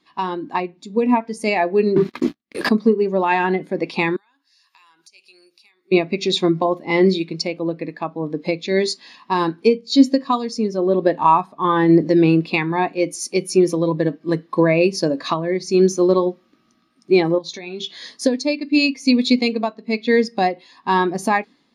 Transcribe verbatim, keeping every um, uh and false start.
Um, I would have to say I wouldn't completely rely on it for the camera. Um, taking cam- you know, pictures from both ends, you can take a look at a couple of the pictures. Um, it's just the color seems a little bit off on the main camera. It's it seems a little bit of like gray, so the color seems a little you know a little strange. So take a peek, see what you think about the pictures. But um, aside